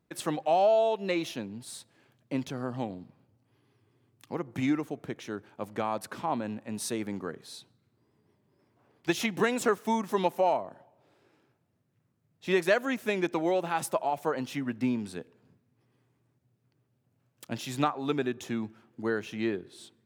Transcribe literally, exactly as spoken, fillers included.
from all nations into her home. What a beautiful picture of God's common and saving grace. That she brings her food from afar. She takes everything that the world has to offer and she redeems it. And she's not limited to where she is.